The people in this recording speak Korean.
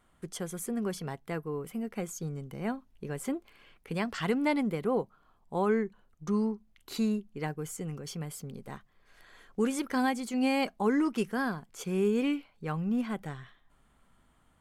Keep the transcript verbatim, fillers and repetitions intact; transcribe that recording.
붙여서 쓰는 것이 맞다고 생각할 수 있는데요. 이것은 그냥 발음나는 대로 얼루기라고 쓰는 것이 맞습니다. 우리 집 강아지 중에 얼루기가 제일 영리하다.